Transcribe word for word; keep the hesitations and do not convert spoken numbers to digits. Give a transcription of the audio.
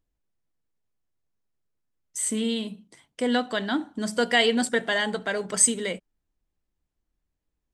Sí, qué loco, ¿no? Nos toca irnos preparando para un posible